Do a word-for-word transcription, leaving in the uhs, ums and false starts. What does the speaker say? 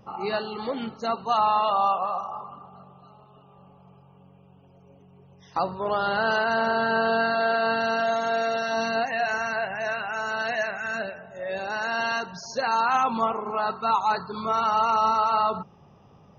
يا المنتظر حضرة بسام الربع بعد ما